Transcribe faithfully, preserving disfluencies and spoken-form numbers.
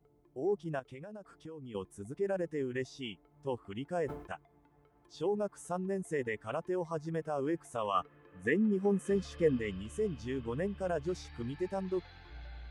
大きな怪我なく競技を続けられて嬉しい、と振り返った。小学さんねん生で空手を始めた植草は、全日本選手権でにせんじゅうごねんから女子組手単独